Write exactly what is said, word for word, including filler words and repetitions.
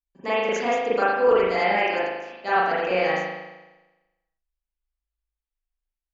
näiteks hästi parkuurida ja räägivad jaapani keeles.